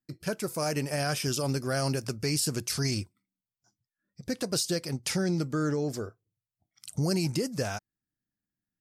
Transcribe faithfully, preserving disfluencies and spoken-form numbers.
petrified in ashes on the ground at the base of a tree. He picked up a stick and turned the bird over. When he did that,